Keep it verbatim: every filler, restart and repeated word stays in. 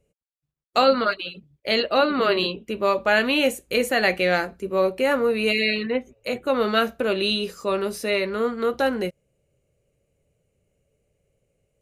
Old Money. El Old Money. Tipo, para mí es esa la que va. Tipo, queda muy bien. Es, es como más prolijo, no sé, no, no tan de.